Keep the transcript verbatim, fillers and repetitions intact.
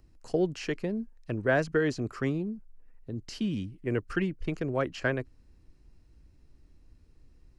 cold chicken, and raspberries and cream, and tea in a pretty pink and white china